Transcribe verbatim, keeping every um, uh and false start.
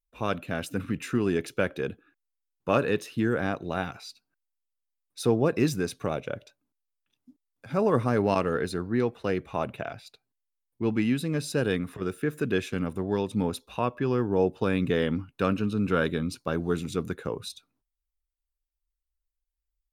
podcast than we truly expected, but it's here at last. So what is this project? Hell or High Water is a real play podcast. We'll be using a setting for the fifth edition of the world's most popular role-playing game, Dungeons and Dragons by Wizards of the Coast.